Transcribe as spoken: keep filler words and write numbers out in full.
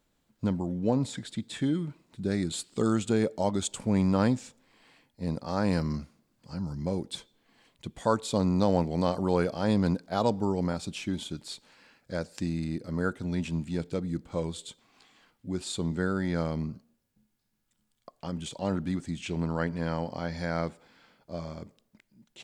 number one sixty-two. Today is Thursday, August twenty-ninth, and I am I'm remote. To parts unknown, well, not really. I am in Attleboro, Massachusetts, at the American Legion V F W post with some very, um, I'm just honored to be with these gentlemen right now. I have uh,